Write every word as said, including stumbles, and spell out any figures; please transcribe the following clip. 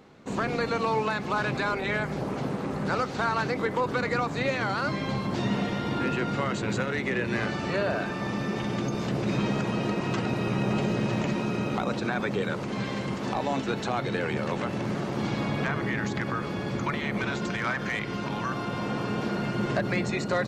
Friendly little old lamplighter down here. Now look, pal, I think we both better get off the air, huh? Major Parsons, how do you get in there? Yeah. Pilot to navigator. How long to the target area, over? Navigator, Skipper. twenty-eight minutes to the I P, over. That means he starts